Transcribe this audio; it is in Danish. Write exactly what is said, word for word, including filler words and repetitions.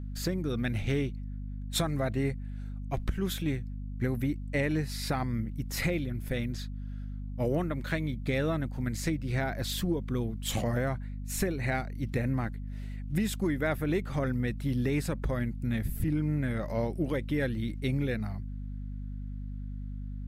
sænket, men hey, sådan var det. Og pludselig blev vi alle sammen Italien-fans. Og rundt omkring i gaderne kunne man se de her azurblå trøjer, selv her i Danmark. Vi skulle i hvert fald ikke holde med de laserpointende, filmende og uregerlige englændere.